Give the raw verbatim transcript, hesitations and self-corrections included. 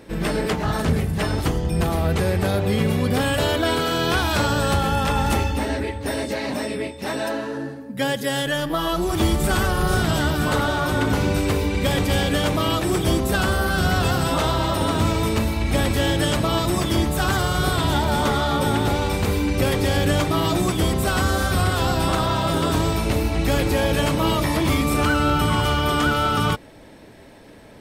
गजर माऊलीचा गजर माऊलीचा गजर माऊलीचा गजर माऊलीचा गजर माऊलीचा